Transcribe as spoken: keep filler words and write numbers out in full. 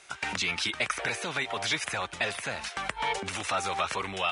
Dzięki ekspresowej odżywce od L C F. Dwufazowa formuła